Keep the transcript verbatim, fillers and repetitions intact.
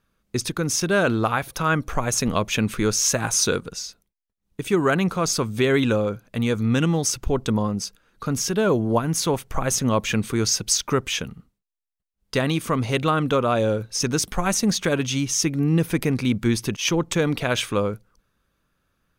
is to consider a lifetime pricing option for your SaaS service. If your running costs are very low and you have minimal support demands, consider a once-off pricing option for your subscription. Danny from Headlime dot io said this pricing strategy significantly boosted short-term cash flow.